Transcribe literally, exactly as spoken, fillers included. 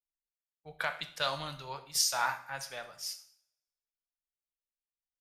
O capitão mandou içar as velas.